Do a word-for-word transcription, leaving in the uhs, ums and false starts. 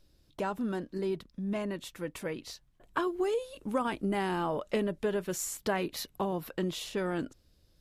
government-led managed retreat. Are we right now in a bit of a state of insurance